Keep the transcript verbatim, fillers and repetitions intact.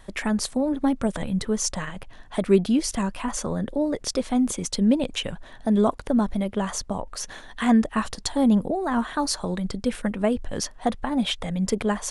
had transformed my brother into a stag, had reduced our castle and all its defences to miniature and locked them up in a glass box, and, after turning all our household into different vapours, had banished them into glass